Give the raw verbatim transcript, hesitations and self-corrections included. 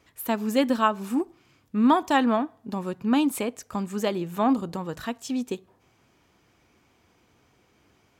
Ça vous aidera, vous, mentalement, dans votre mindset, quand vous allez vendre dans votre activité.